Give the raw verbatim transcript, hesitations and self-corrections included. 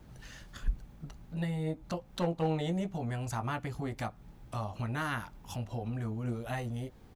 ในตรงตรงนี้นี่ผมยังสามารถไปคุยกับหัวหน้าของผมหรือหรืออะไรอย่างนี้